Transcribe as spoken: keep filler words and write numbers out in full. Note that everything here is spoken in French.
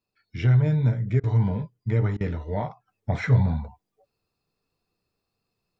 Germaine Guèvremont, Gabriel Roy en furent membres.